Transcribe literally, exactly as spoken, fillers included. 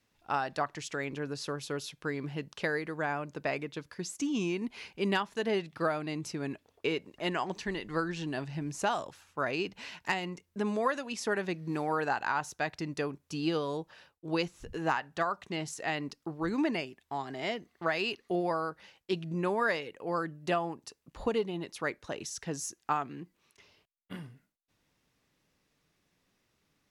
Uh, Doctor Strange, or the Sorcerer Supreme, had carried around the baggage of Christine enough that it had grown into an it, an alternate version of himself, right? And the more that we sort of ignore that aspect and don't deal with that darkness and ruminate on it, right? Or ignore it, or don't put it in its right place. Because um,